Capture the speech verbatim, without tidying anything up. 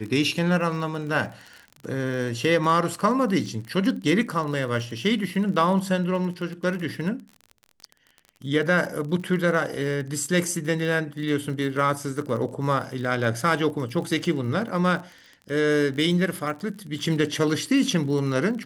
Değişkenler anlamında e, şeye maruz kalmadığı için çocuk geri kalmaya başlıyor. Şeyi düşünün, Down sendromlu çocukları düşünün. Ya da bu türde e, disleksi denilen biliyorsun bir rahatsızlık var. Okuma ile alakalı. Sadece okuma. Çok zeki bunlar ama e, beyinleri farklı biçimde çalıştığı için bunların